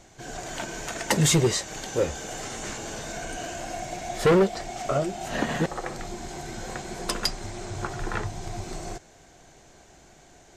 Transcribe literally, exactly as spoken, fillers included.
You see this? Where? Film it. And?